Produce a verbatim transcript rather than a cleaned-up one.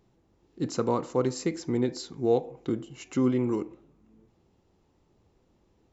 It's about forty six minutes' Walk to Chu Lin Road